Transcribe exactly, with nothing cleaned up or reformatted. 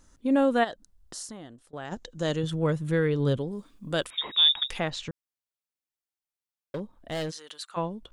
You know that sand flat that is worth very little, but pasture, as it is called?